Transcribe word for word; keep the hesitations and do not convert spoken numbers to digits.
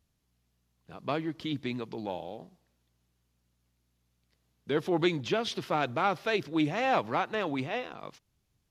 not by your keeping of the law. Therefore, being justified by faith, we have, right now we have